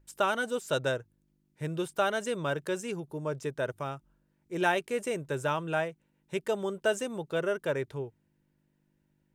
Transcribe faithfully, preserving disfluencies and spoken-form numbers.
पाकिस्तान जो सदरु, हिन्दुस्तान जे मर्कज़ी हुकूमत जे तर्फ़ां इलाइक़े जे इंतिज़ाम लाइ हिक मुंतज़िम मुक़रर करे थो।